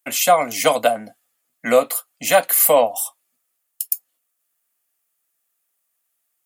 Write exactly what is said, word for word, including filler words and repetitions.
Charles Jordan, l'autre Jacques Faure.